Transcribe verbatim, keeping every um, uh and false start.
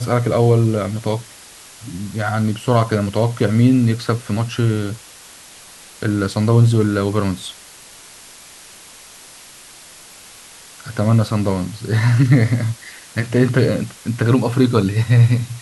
أسألك الأول متوقع، يعني بسرعة كده، متوقع مين يكسب في ماتش الصن داونز وال- وبيراميدز؟ أتمنى صن داونز. انت انت انت غير افريقيا ولا ايه؟